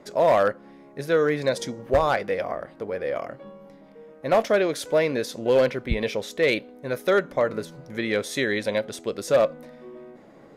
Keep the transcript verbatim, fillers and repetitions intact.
are, is there a reason as to why they are the way they are? And I'll try to explain this low entropy initial state in the third part of this video series. I'm going to have to split this up.